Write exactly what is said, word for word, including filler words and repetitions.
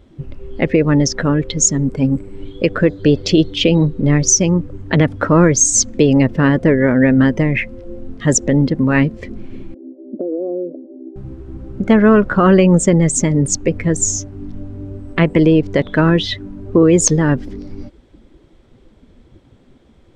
Everyone is called to something. It could be teaching, nursing, and of course, being a father or a mother, husband and wife. They're all callings in a sense, because I believe that God, who is love,